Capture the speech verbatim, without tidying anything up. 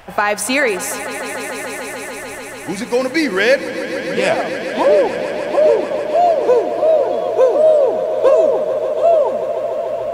Five series. Who's it gonna be, Red? Yeah. Woo. Woo. Woo.